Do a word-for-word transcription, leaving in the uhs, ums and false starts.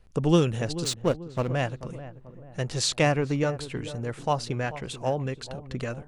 The balloon has to split automatically, and to scatter the youngsters in their flossy mattress all mixed up together.